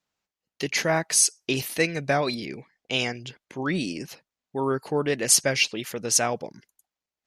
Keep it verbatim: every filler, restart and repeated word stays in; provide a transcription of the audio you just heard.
The tracks "A Thing About You" and "Breathe" were recorded especially for this album.